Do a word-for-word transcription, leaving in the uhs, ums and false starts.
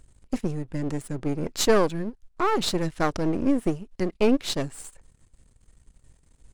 If you had been disobedient children, I should have felt uneasy and anxious.